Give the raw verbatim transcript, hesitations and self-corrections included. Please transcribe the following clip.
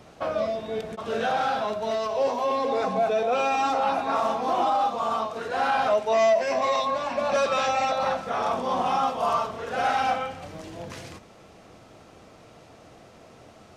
قضاؤهم اهتدى أحكامها باطلة قضاؤهم اهتدى أحكامها باطلة